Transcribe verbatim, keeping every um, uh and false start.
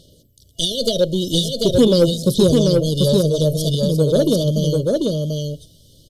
I gotta be, I gotta put my, put my radio, whatever, radio, radio, radio, radio.